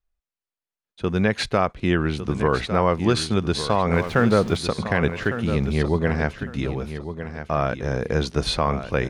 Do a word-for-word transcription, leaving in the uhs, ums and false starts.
So the next stop here is so the, the verse. Now I've listened to the, the song, and it turned out there's something kind of tricky in here. We're going to have to deal with uh, uh, as the song plays.